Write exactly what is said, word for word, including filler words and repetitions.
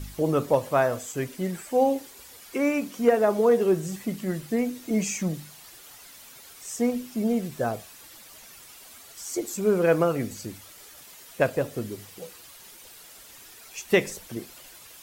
pour ne pas faire ce qu'il faut et qui, à la moindre difficulté, échoue. C'est inévitable. Si tu veux vraiment réussir ta perte de poids, je t'explique.